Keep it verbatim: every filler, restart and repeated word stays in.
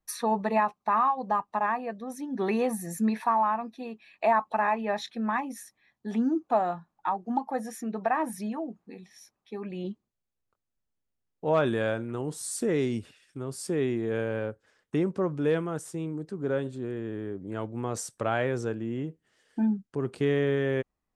sobre a tal da Praia dos Ingleses. Me falaram que é a praia, acho que mais limpa, alguma coisa assim do Brasil, eles, que eu li. Olha, não sei, não sei. é, tem um problema assim muito grande eh, em algumas praias ali, Hum, porque